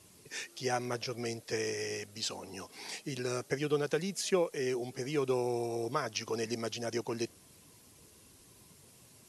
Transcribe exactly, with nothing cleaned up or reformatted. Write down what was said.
chi ha maggiormente bisogno. Il periodo natalizio è un periodo magico nell'immaginario collettivo.